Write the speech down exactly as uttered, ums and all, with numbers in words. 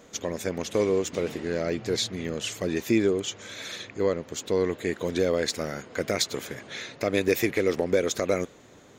Los conocemos todos, parece que hay tres niños fallecidos y bueno, pues todo lo que conlleva esta catástrofe. También decir que los bomberos tardaron